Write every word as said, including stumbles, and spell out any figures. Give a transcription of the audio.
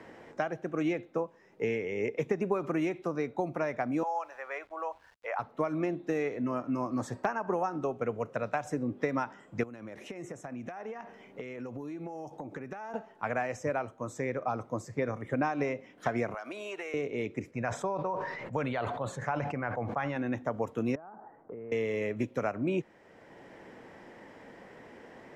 este proyecto, eh, este tipo de proyectos de compra de camiones, de vehículos, eh, actualmente no, no, no se están aprobando, pero por tratarse de un tema de una emergencia sanitaria, eh, lo pudimos concretar. Agradecer a los consejeros, a los consejeros regionales, Javier Ramírez, eh, Cristina Soto, bueno, y a los concejales que me acompañan en esta oportunidad, eh, Víctor Armí.